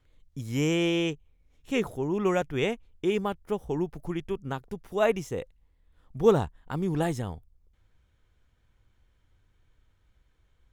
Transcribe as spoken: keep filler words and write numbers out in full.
ইয়ে! সেই সৰু ল'ৰাটোৱে এইমাত্ৰ সৰু পুখুৰীটোত নাকটো ফুৱাই দিছে। ব'লা আমি ওলাই যাওঁ।